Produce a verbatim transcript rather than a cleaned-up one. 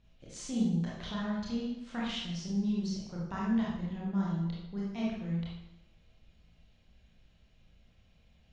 It seemed that clarity, freshness, and music were bound up in her mind with Edward.